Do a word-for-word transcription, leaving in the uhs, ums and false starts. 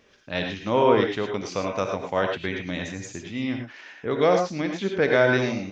é, de noite, ou quando o sol não está tão forte, bem de manhãzinha cedinho. Eu gosto muito de pegar ali um,